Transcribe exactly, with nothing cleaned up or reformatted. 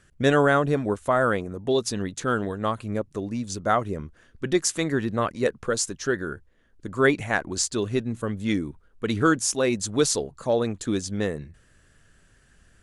Men around him were firing, and the bullets in return were knocking up the leaves about him, but Dick's finger did not yet press the trigger. The great hat was still hidden from view, but he heard Slade's whistle calling to his men.